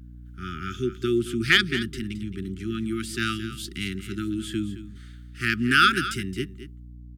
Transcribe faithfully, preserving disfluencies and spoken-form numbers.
Uh, I hope those who have been attending, you've been enjoying yourselves, and for those who have not attended,